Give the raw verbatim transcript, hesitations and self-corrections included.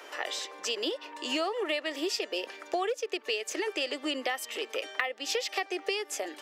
যিনি young rebel হিসেবে পরিচিতি পেয়েছিলেন তেলুগু ইন্ডাস্ট্রিতে আর বিশেষ খ্যাতি পেয়েছেন